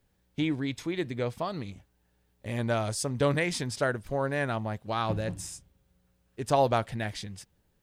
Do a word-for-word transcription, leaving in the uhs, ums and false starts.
he retweeted the GoFundMe, and uh, some donations started pouring in. I'm like, wow, that's it's all about connections.